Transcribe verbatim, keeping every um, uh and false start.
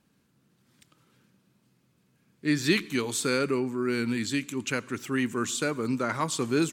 Ezekiel said over in Ezekiel chapter three, verse seven, the house of Israel